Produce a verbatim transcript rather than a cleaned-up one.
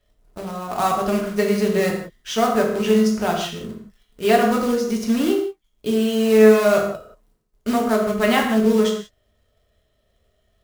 А потом, когда видели шопер, уже не спрашивали. И я работала с детьми, и, ну, как бы понятно было, что